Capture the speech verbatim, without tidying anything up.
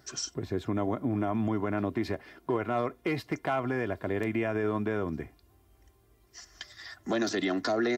Pues es una, una muy buena noticia. Gobernador, ¿este cable de La Calera iría de dónde a dónde? Bueno, sería un cable